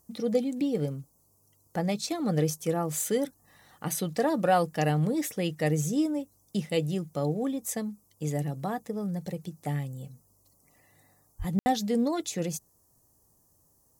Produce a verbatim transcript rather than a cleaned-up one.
трудолюбивым. По ночам он растирал сыр, а с утра брал коромысла и корзины и ходил по улицам и зарабатывал на пропитание. Однажды ночью